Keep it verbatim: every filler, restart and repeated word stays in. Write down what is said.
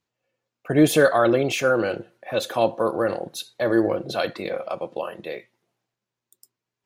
Producer Arlene Sherman has called Burt Reynolds "everyone's idea of a blind date".